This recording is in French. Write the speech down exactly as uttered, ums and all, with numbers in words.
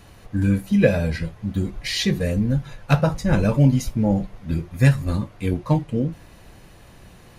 Le village de Chévennes appartient à l'arrondissement de Vervins et au canton